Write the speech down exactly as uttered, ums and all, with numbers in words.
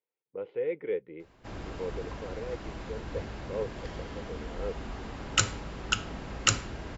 Mae lle gredu bod yn chwarae geision deffol yn y